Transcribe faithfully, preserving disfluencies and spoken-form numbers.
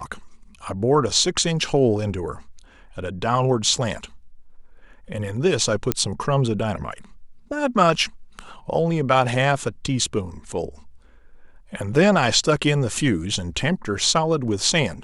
I bored a six-inch hole into her at a downward slant, and in this I put some crumbs of dynamite. Not much, only about half a teaspoonful. And then I stuck in the fuse and tamped her solid with sand.